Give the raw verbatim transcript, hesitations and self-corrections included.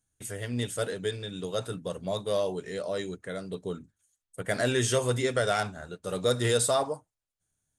فهمني الفرق بين اللغات البرمجه والاي اي والكلام ده كله. فكان قال لي الجافا دي ابعد عنها، للدرجات دي هي صعبه.